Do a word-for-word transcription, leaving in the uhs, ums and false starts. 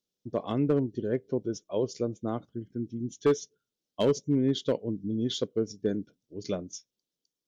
unter anderem Direktor des Auslandsnachrichtendienstes, Außenminister und Ministerpräsident Russlands.